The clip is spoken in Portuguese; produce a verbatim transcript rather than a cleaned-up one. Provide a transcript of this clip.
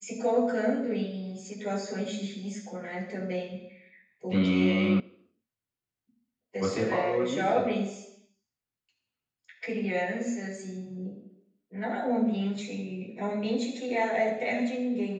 se colocando em situações de risco, né, também, porque Sim, pesso você eh, falou isso. jovens, crianças e não é um ambiente é um ambiente que é é terra de ninguém,